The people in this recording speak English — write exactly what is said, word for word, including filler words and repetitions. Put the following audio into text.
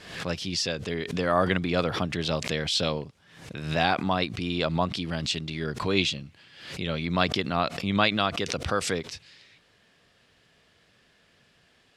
like he said, there there are going to be other hunters out there, so that might be a monkey wrench into your equation. You know, you might get not you might not get the perfect